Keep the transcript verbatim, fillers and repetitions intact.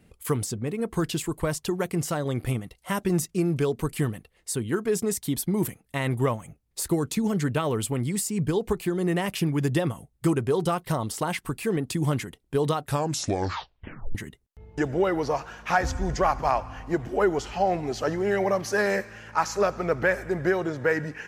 From submitting a purchase request to reconciling payment happens in bill procurement, so your business keeps moving and growing. Score two hundred dollars when you see bill procurement in action with a demo. Go to bill.com slash procurement 200. Bill.com slash 200. Your boy was a high school dropout. Your boy was homeless. Are you hearing what I'm saying? I slept in abandoned buildings, baby.